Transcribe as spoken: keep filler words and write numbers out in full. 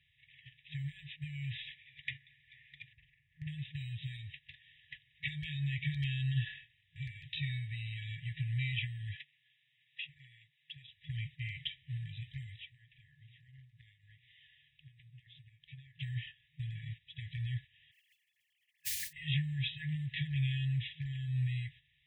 News. Once those uh, come in, they come in uh, to the, uh, you can measure uh, test point eight. Where is it? Oh, it's right there. It's right on the battery. Uh, next to that connector that I stuck in there. Is your signal coming in from the